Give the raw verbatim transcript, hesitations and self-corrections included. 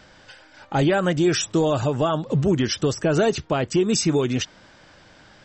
А я надеюсь, что вам будет что сказать по теме сегодняшней.